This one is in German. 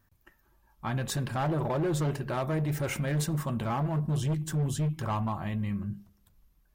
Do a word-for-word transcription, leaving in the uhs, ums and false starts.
Eine zentrale Rolle sollte dabei die Verschmelzung von Drama und Musik zu Musikdrama einnehmen.